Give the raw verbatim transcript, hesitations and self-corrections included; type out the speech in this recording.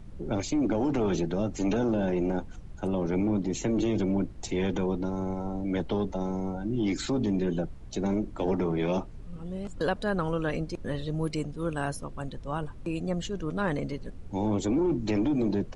Sing go to the Zindala in a hello remote, the same J remote theatre, the method, and exud in the Chidan go to you. Lapta Nangula in remote in Dula, so on the Dwala. Yam should do nine in it. Oh, the moon didn't do it.